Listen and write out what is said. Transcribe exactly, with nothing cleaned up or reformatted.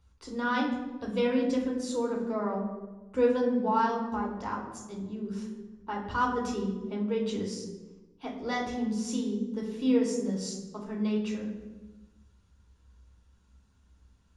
To night a very different sort of girl, driven wild by doubts and youth, by poverty and riches, had let him see the fierceness of her nature.